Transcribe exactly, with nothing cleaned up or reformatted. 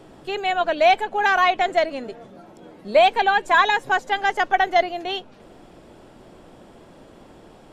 కి మేము ఒక లేఖ కూడా రాయటం జరిగింది. లేఖలో చాలా స్పష్టంగా చెప్పడం జరిగింది.